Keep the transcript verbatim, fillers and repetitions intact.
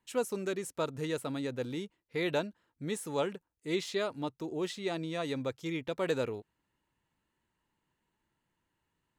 ವಿಶ್ವಸುಂದರಿ ಸ್ಪರ್ಧೆಯ ಸಮಯದಲ್ಲಿ, Hayden miss world, Asia ಮತ್ತು ಓಷಿಯಾನಿಯಾ ಎಂಬ ಕಿರೀಟ ಪಡೆದರು.